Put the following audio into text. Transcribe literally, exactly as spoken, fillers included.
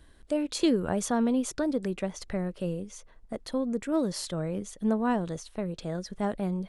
There, too, I saw many splendidly dressed perroquets that told the drollest stories and the wildest fairy tales without end.